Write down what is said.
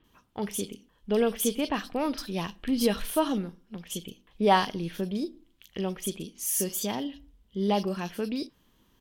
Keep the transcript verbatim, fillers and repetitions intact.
anxiété. Dans l'anxiété, par contre, il y a plusieurs formes d'anxiété. Il y a les phobies, l'anxiété sociale, l'agoraphobie,